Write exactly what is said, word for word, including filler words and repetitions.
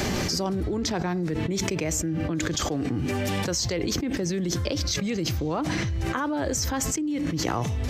Sonnenuntergang wird nicht gegessen und getrunken. Das stelle ich mir persönlich echt schwierig vor, aber es fasziniert mich auch.